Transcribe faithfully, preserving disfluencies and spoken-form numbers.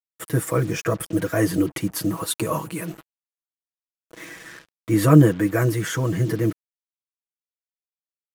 vollgestopft mit Reisenotizen aus Georgien. Die Sonne begann sich schon hinter dem